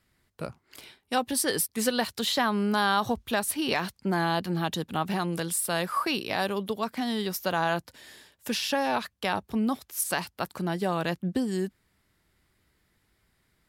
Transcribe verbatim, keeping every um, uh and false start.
Ja, precis. Det är så lätt att känna hopplöshet när den här typen av händelser sker. Och då kan ju just det där att försöka på något sätt att kunna göra ett bidrag